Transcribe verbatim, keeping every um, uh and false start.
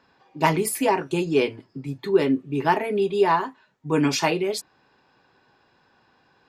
Galiziar gehien dituen bigarren hiria Buenos Aires da.